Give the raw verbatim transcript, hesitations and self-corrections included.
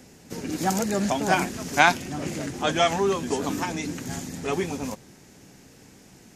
ยังรถยนต์สองข้างฮะเอายางรถยนต์สองข้างนี้เราวิ่งบนถนน